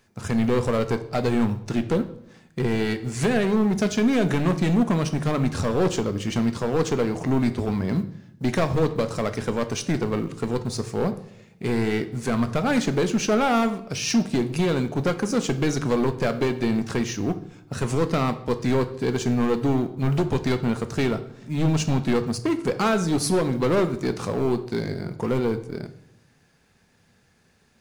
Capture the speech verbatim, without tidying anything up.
לכן היא לא יכולה לתת עד היום טריפל, והיום מצד שני הגנות ינוקה מה שנקרא למתחרות שלה, בשביל שהמתחרות שלה יוכלו להתרומם, בעיקר הוט בהתחלה כחברת תשתית, אבל חברות נוספות, והמטרה היא שבאיזשהו שלב השוק יגיע לנקודה כזאת שבזק כבר לא תאבד נתחי שוק, החברות הפרטיות, אלה שנולדו, נולדו פרטיות מלכתחילה, יהיו משמעותיות מספיק, ואז יוסרו המגבלות ותהיה תחרות כוללת.